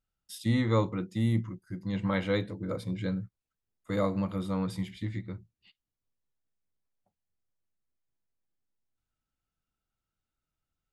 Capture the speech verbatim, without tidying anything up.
acessível para ti, porque tinhas mais jeito ou coisa assim do género? Foi alguma razão assim específica?